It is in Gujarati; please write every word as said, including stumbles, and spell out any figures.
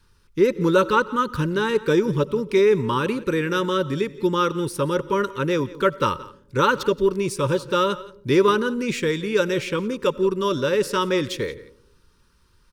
એક મુલાકાતમાં ખન્નાએ કહ્યું હતું કે, મારી પ્રેરણામાં દિલીપ કુમારનું સમર્પણ અને ઉત્કટતા, રાજ કપૂરની સહજતા, દેવ આનંદની શૈલી અને શમ્મી કપૂરનો લય સામેલ છે.